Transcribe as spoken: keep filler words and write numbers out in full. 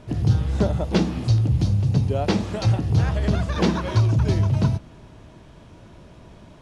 Duck.